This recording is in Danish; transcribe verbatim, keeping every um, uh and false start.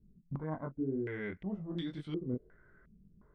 Det er, at øh, du er selvfølgelig et af de fede med.